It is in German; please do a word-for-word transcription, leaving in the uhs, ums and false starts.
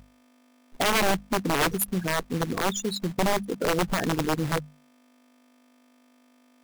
Er war Mitglied im Ältestenrat und im Ausschuss für Bundes- und Europaangelegenheiten.